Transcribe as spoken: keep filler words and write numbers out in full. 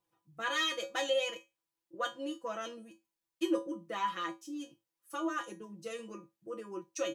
barade ɓalere wadni koran wi ino udda ha tiiɗi fawa e dow jaygol boɗewol coy